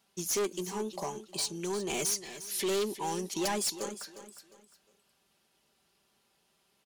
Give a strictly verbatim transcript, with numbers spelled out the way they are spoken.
event in Hong Kong is known as Flame on the Iceberg.